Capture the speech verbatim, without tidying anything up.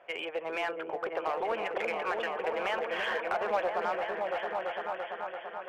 Eveniment cu câteva luni, este acest eveniment, avem o rezonanță.